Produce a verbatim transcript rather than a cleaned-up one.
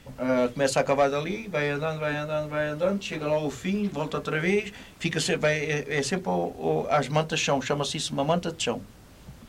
Uh, começa a acabar dali, vai andando, vai andando, vai andando, chega lá ao fim, volta outra vez, fica sempre, vai, é, é sempre ao, ao, às mantas de chão, chama-se isso uma manta de chão.